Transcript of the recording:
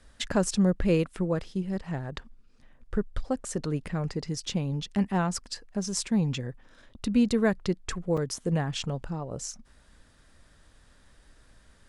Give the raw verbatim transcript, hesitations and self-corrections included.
The customer paid for what he had had, perplexedly counted his change, and asked, as a stranger, to be directed towards the National Palace.